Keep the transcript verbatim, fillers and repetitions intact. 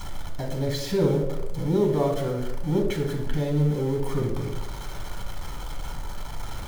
At the next hill, the new doctor looked her companion over critically.